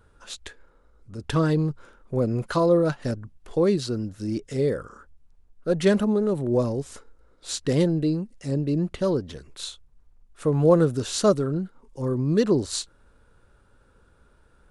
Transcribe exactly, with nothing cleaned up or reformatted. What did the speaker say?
The time when cholera had poisoned the air. A gentleman of wealth, standing, and intelligence, from one of the southern or middle